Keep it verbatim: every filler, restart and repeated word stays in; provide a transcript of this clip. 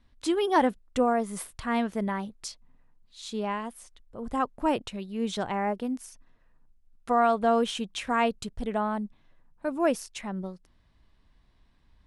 doing out of doors this time of the night?" she asked, but without quite her usual arrogance, for although she tried to put it on, her voice trembled.